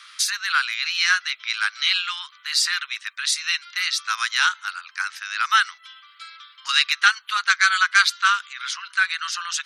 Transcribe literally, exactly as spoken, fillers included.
Sé de la alegría de que el anhelo de ser vicepresidente estaba ya al alcance de la mano. O de que tanto atacar a la casta y resulta que no solo se